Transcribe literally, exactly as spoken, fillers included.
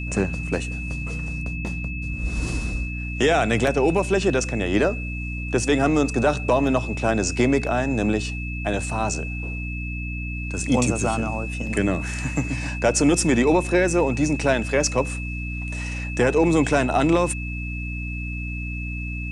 Fläche. Ja, eine glatte Oberfläche, das kann ja jeder. Deswegen haben wir uns gedacht, bauen wir noch ein kleines Gimmick ein, nämlich eine Phase. Das i-Tüpfelchen. Unser Sahnehäufchen. Genau. Dazu nutzen wir die Oberfräse und diesen kleinen Fräskopf. Der hat oben so einen kleinen Anlauf.